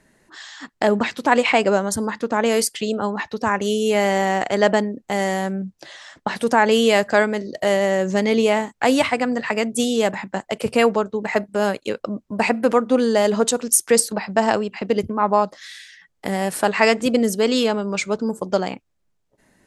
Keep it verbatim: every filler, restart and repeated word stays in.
آه، ومحطوط عليه حاجة بقى، مثلا محطوط عليه ايس كريم، او محطوط عليه آه، لبن، آم، محطوط عليه كراميل، آه، فانيليا، اي حاجة من الحاجات دي بحبها. الكاكاو برضو بحب، بحب برضو ال- الهوت شوكليت سبريسو، بحبها قوي، بحب الاتنين مع بعض. آه، فالحاجات دي بالنسبة لي من المشروبات المفضلة يعني.